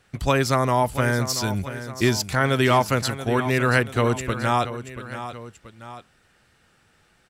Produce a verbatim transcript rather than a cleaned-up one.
plays on offense plays on and offense, is kind of the offensive coordinator, head coach, but not